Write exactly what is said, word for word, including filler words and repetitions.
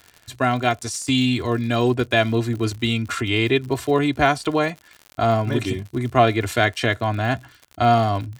Brown got to see or know that that movie was being created before he passed away. Um, Maybe. We can, we can probably get a fact check on that. Um,